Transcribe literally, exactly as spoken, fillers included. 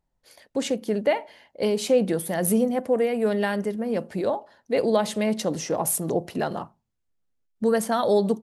Bu şekilde e, şey diyorsun, yani zihin hep oraya yönlendirme yapıyor ve ulaşmaya çalışıyor aslında o plana. Bu mesela oldukça